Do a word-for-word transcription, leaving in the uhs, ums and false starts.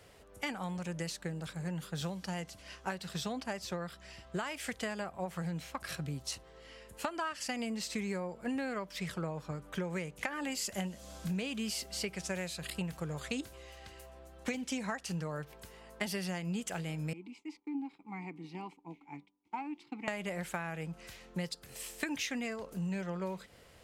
en andere deskundigen hun gezondheid uit de gezondheidszorg live vertellen over hun vakgebied. Vandaag zijn in de studio een neuropsychologe Chloé Kalis en medisch secretaresse gynaecologie Quinty Hartendorp. En ze zijn niet alleen medisch deskundig, maar hebben zelf ook uit uitgebreide ervaring met functioneel neurologisch